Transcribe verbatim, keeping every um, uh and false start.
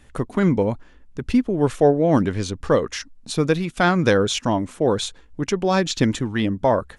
Coquimbo, the people were forewarned of his approach, so that he found there a strong force, which obliged him to re-embark.